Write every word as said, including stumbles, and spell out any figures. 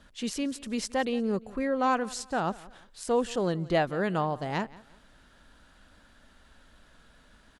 She seems to be studying a queer lot of stuff, social endeavor and all that.